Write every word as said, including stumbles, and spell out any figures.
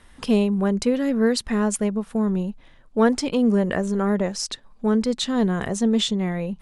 came when two diverse paths lay before me, one to England as an artist, one to China as a missionary.